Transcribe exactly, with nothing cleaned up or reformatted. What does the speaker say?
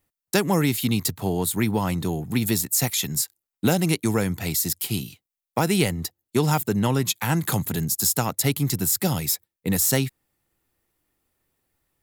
Don't worry if you need to pause, rewind, or revisit sections. Learning at your own pace is key. By the end, you'll have the knowledge and confidence to start taking to the skies in a safe,